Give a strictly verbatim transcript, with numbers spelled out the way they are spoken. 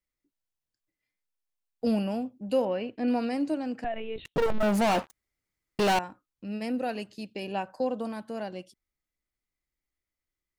unu. doi. În momentul în care ești promovat la membru al echipei, la coordonator al echipei,